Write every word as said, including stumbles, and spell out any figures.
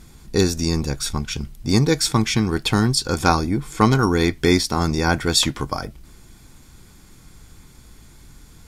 is the index function. The index function returns a value from an array based on the address you provide.